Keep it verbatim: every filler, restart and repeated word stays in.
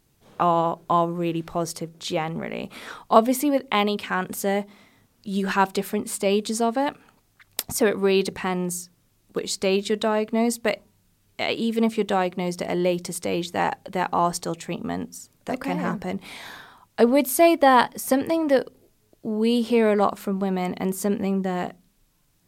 are are really positive generally. Obviously, with any cancer, you have different stages of it. So it really depends which stage you're diagnosed. But even if you're diagnosed at a later stage, there, there are still treatments that okay. can happen. I would say that something that we hear a lot from women and something that